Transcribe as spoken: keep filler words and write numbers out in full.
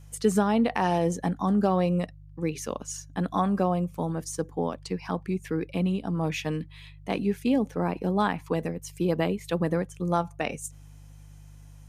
It's designed as an ongoing resource, an ongoing form of support to help you through any emotion that you feel throughout your life, whether it's fear-based or whether it's love-based.